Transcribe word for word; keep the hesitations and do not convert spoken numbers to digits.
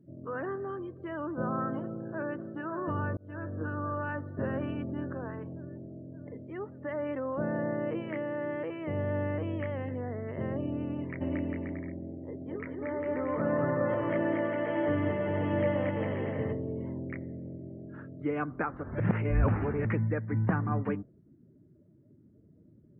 But I've known you too long, it hurts to watch your blue eyes fade to gray as you fade away, as you fade away. Yeah, I'm about to fail, cause every time I wake